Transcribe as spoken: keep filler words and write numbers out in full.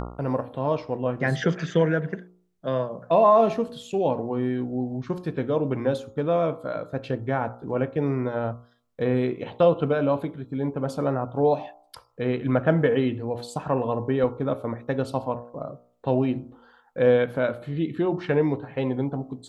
انا ما رحتهاش والله يعني لسه. شفت الصور اللي قبل كده؟ اه. اه اه شفت الصور و- و- وشفت تجارب الناس وكده، ف- فاتشجعت. ولكن آه، آه، احتوت بقى اللي هو فكره اللي انت مثلا هتروح آه، المكان بعيد، هو في الصحراء الغربيه وكده، فمحتاجه سفر آه، طويل. آه، ففي في اوبشنين متاحين، اللي انت ممكن